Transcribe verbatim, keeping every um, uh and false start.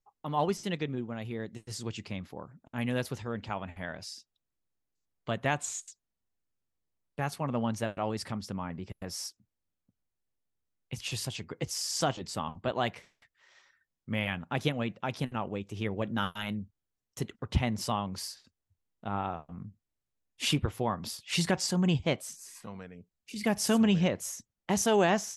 I'm always in a good mood when I hear this is what you came for. I know that's with her and Calvin Harris, but that's, that's one of the ones that always comes to mind because it's just such a, it's such a good song, but like, man, I can't wait. I cannot wait to hear what nine to or ten songs um, she performs. She's got so many hits. So many. She's got so, so many, many hits. S O S,